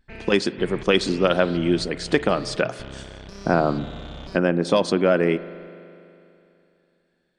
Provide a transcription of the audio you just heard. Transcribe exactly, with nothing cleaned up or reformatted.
place it different places without having to use like stick-on stuff. Um, and then it's also got a